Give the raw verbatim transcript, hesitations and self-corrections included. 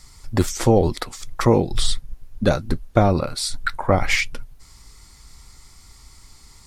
the fault of trolls that the palace crashed.